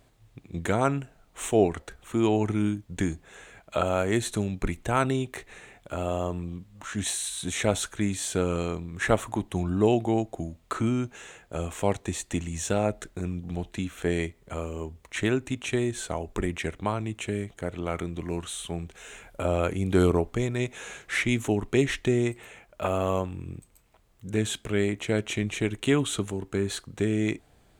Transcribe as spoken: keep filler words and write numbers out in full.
Gun Ford, F O R D. Uh, este un britanic uh, și și-a scris, uh, și-a făcut un logo cu C uh, foarte stilizat în motive uh, celtice sau pre-germanice, care la rândul lor sunt uh, indo-europene, și vorbește uh, despre ceea ce încerc eu să vorbesc, de